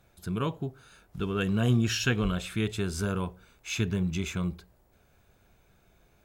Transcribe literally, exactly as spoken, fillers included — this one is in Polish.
w tym roku do bodaj najniższego na świecie zero przecinek siedemdziesiąt